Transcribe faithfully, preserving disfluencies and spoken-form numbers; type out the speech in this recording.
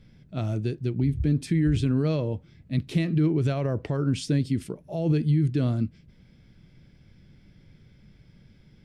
uh, that, that we've been two years in a row and can't do it without our partners. Thank you for all that you've done